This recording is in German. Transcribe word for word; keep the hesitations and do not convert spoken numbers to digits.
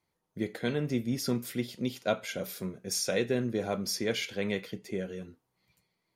Wir können die Visumpflicht nicht abschaffen, es sei denn, wir haben sehr strenge Kriterien.